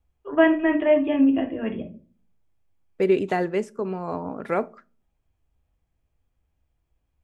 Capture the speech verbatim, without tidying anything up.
van a entrar ya en mi categoría. Pero, y tal vez como rock.